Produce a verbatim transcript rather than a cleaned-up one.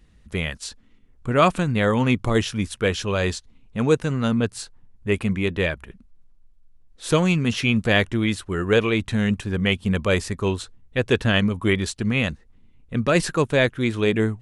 advanced, but often they are only partially specialized, and within limits they can be adapted. Sewing machine factories were readily turned to the making of bicycles at the time of greatest demand, and bicycle factories later